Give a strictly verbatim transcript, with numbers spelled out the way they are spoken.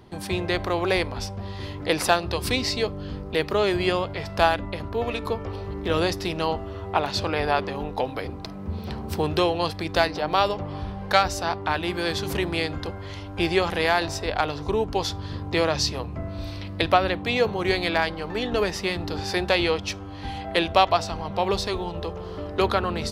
un fin de problemas. El Santo Oficio le prohibió estar en público y lo destinó a la soledad de un convento. Fundó un hospital llamado Casa Alivio de Sufrimiento y dio realce a los grupos de oración. El Padre Pío murió en el año mil novecientos sesenta y ocho. El Papa San Juan Pablo segundo lo canonizó